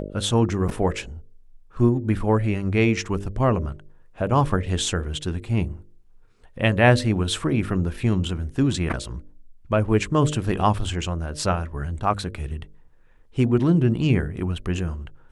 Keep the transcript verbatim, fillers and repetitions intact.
a soldier of fortune, who, before he engaged with the Parliament, had offered his service to the king. And as he was free from the fumes of enthusiasm, by which most of the officers on that side were intoxicated, he would lend an ear, it was presumed,